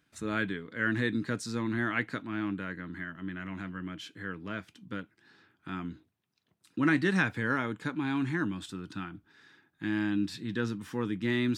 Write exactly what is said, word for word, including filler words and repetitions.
So I do. Aaron Hayden cuts his own hair. I cut my own daggum hair. I mean, I don't have very much hair left, but um, when I did have hair, I would cut my own hair most of the time. And he does it before the games.